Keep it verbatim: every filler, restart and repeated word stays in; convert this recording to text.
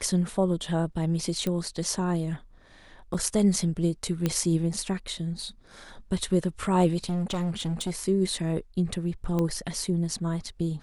Jackson followed her by Missus Shaw's desire, ostensibly to receive instructions, but with a private injunction to soothe her into repose as soon as might be.